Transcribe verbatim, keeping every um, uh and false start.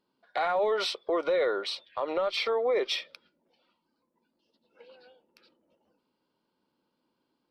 Ours or theirs? I'm not sure which.